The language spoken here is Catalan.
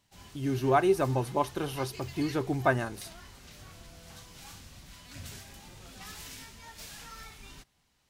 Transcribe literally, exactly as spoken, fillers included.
i usuaris amb els vostres respectius acompanyants.